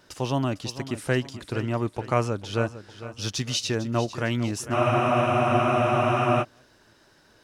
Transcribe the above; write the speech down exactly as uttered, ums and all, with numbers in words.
Tworzono jakieś takie fejki, które miały pokazać, że rzeczywiście na Ukrainie jest na...